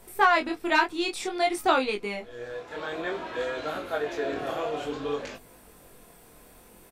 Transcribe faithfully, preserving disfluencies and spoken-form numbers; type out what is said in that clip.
Sahibi Fırat Yiğit şunları söyledi. E, temennim e, daha kaliteli, daha huzurlu